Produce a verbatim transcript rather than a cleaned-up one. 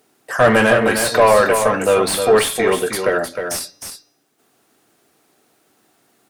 permanently scarred from those force field experiments.